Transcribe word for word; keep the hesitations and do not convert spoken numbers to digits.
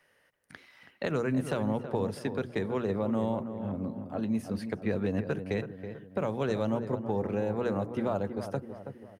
E allora iniziavano a opporsi perché volevano, all'inizio non si capiva bene perché, però volevano proporre, volevano attivare questa